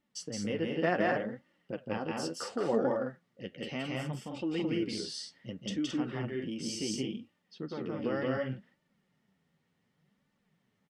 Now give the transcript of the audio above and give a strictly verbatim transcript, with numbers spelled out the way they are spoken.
So they made it better, but at its core, it came from Polybius in two hundred B C. So we're going to learn